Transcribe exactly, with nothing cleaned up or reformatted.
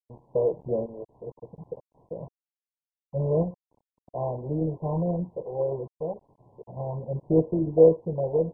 start dealing with social concerns. So anyway, um, leave in comments or requests, um, and feel free to go to my website.